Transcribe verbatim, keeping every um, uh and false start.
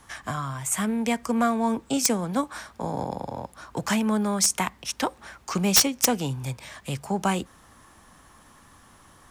あさんびゃくまんウォン以上の お, お買い物をした人、구매 실적이 있는購買